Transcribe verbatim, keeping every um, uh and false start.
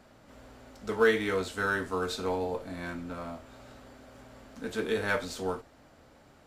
the radio is very versatile, and uh, it, it happens to work